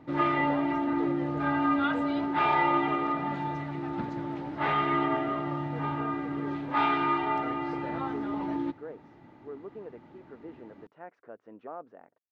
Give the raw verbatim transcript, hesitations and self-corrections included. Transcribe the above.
We're looking at a key provision of the Tax Cuts and Jobs Act.